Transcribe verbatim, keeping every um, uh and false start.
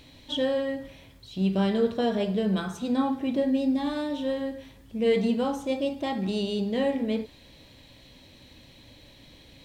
Je suivre un autre règlement, sinon plus de ménage. Le divorce est rétabli, ne le mets